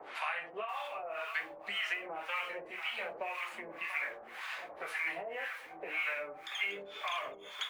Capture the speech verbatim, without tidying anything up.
فهيطلعوا بالبي زي ما هتعرف ان تي بي هيطلعوا فيهم بي فلات. ففي النهايه ال ايه ار